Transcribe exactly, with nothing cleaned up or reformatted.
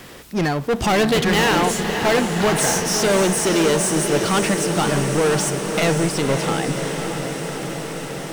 you know, well, part of it now, part of what's so insidious is the contracts have gotten worse every single time.